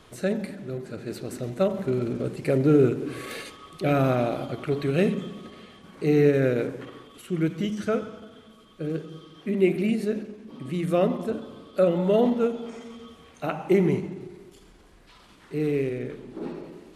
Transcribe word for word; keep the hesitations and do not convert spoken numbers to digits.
Donc ça fait soixante ans que Vatican deux a clôturé, et euh, sous le titre euh, « Une Église vivante, un monde à aimer ». Et